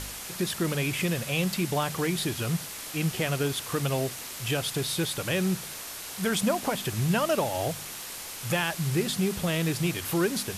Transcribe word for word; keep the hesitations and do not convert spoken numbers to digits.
discrimination and anti-black racism in Canada's criminal justice system. And there's no question, none at all, that this new plan is needed. For instance,